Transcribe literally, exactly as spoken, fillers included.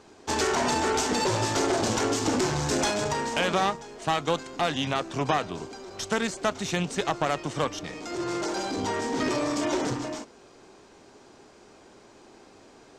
Ewa, fagot, Alina, trubadur. czterysta tysięcy aparatów rocznie.